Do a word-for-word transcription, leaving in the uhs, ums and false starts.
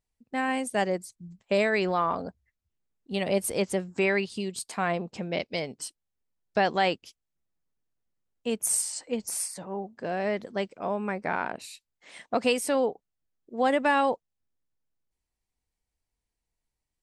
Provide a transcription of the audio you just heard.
recognize that it's very long. You know, it's it's a very huge time commitment, but like it's it's so good. Like, oh my gosh. Okay, so what about